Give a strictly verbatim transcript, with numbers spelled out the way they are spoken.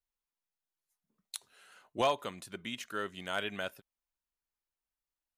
Welcome to the Beech Grove United Methodist.